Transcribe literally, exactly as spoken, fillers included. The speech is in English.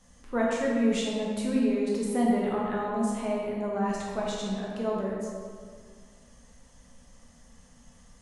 Retribution of two years descended on Alma's head in the last question of Gilbert's.